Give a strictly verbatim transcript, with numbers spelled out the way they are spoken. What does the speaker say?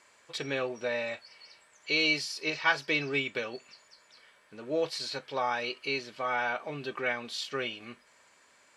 water mill there is it has been rebuilt, and the water supply is via underground stream.